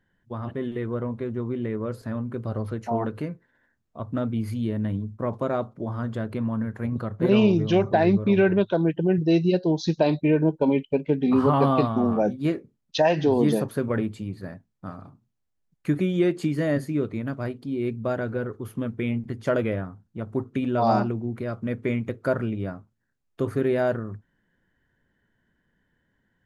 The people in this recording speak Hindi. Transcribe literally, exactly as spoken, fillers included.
वहाँ पे लेबरों के जो भी लेबर्स हैं उनके भरोसे छोड़ हाँ। के अपना बिजी है, नहीं प्रॉपर आप वहाँ जाके मॉनिटरिंग करते नहीं, रहोगे जो उनको, टाइम लेबरों पीरियड को। में कमिटमेंट दे दिया तो उसी टाइम पीरियड में कमिट करके डिलीवर करके हाँ दूंगा, ये चाहे जो हो ये जाए। सबसे बड़ी चीज़ है। हाँ क्योंकि ये चीज़ें ऐसी होती है ना भाई कि एक बार अगर उसमें पेंट चढ़ गया या पुट्टी लगा हाँ। लुगू के आपने पेंट कर लिया, तो फिर यार